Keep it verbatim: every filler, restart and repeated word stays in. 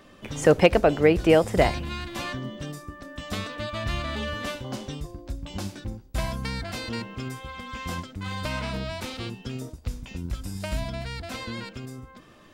So pick up a great deal today.